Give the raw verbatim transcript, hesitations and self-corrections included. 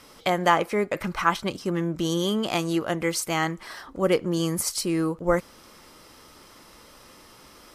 And that if you're a compassionate human being and you understand what it means to work